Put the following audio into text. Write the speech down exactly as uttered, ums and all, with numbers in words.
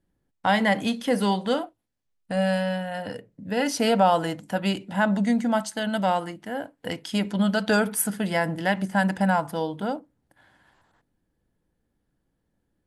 Aynen ilk kez oldu. Ee, ve şeye bağlıydı. Tabii hem bugünkü maçlarına bağlıydı e, ki bunu da dört sıfır yendiler. Bir tane de penaltı oldu.